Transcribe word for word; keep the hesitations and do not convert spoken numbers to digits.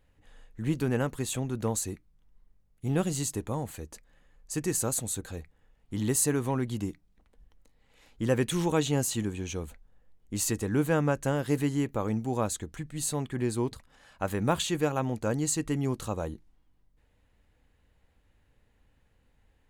lui donnait l'impression de danser. Il ne résistait pas en fait. C'était ça son secret. Il laissait le vent le guider. Il avait toujours agi ainsi, le vieux Jove. Il s'était levé un matin, réveillé par une bourrasque plus puissante que les autres, avait marché vers la montagne et s'était mis au travail.